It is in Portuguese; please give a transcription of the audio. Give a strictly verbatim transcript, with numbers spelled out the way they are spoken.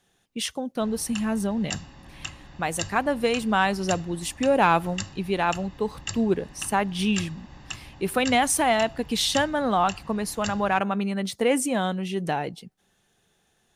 descontando sem razão nela. Mas a cada vez mais os abusos pioravam e viravam tortura, sadismo. E foi nessa época que Sean Manlock começou a namorar uma menina de treze anos de idade.